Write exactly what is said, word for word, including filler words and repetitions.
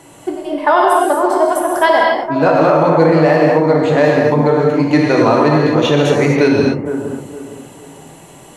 الحوار بس ما تكونش ده فصل خلل. لا لا بنجر ايه اللي عادي؟ بنجر مش عادي، بنجر تقيل جدا، العربيه دي بتبقى شايله سبعين طن.